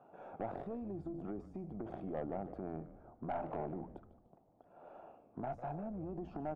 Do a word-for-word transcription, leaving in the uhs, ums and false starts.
و خیلی زود رسید به خیالات مرگ‌آلود. مثلا یادش اومد